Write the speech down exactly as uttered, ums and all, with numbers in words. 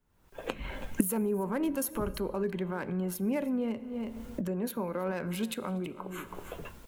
Zamiłowanie do sportu odgrywa niezmiernie doniosłą rolę w życiu Anglików.